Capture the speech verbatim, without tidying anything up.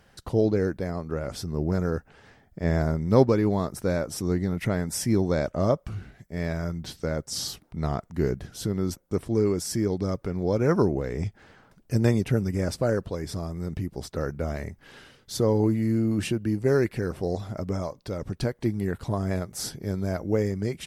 cold air downdrafts in the winter, and nobody wants that, so they're going to try and seal that up, and that's not good. As soon as the flue is sealed up in whatever way, and then you turn the gas fireplace on, then people start dying. So you should be very careful about uh, protecting your clients in that way. Make